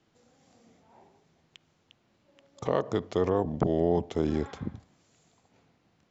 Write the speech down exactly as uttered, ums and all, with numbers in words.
как это работает